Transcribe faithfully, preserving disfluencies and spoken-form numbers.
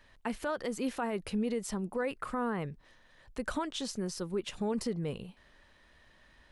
I felt as if I had committed some great crime, the consciousness of which haunted me.